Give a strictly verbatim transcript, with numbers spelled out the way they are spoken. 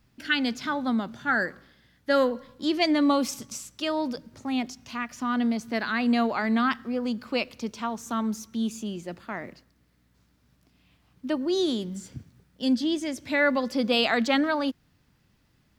kind of tell them apart. Though even the most skilled plant taxonomists that I know are not really quick to tell some species apart. The weeds in Jesus' parable today are generally